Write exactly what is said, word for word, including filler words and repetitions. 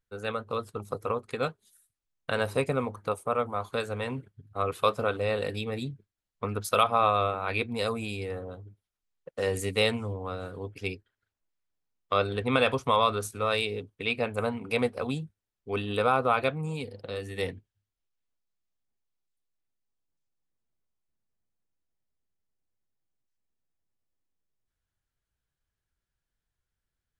زي ما انت قلت بالفترات كده. انا فاكر لما كنت بتفرج مع اخويا زمان على الفتره اللي هي القديمه دي، كنت بصراحه عاجبني قوي آه، زيدان و- وبيليه. هو الاتنين ما لعبوش مع بعض، بس اللي هو ايه، بيليه كان زمان جامد قوي، واللي بعده عجبني آه، زيدان.